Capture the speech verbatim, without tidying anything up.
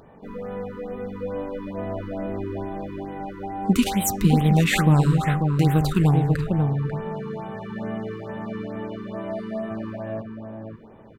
Décrispez les mâchoires et votre langue.